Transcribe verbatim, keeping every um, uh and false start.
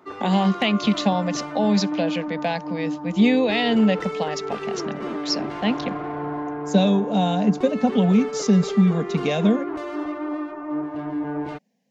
Uh, thank you, Tom. It's always a pleasure to be back with, with you and the Compliance Podcast Network. So thank you. So uh, it's been a couple of weeks since we were together.